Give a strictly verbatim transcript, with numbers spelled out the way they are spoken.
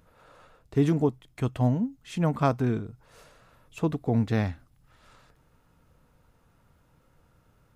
대중교통, 신용카드, 소득공제.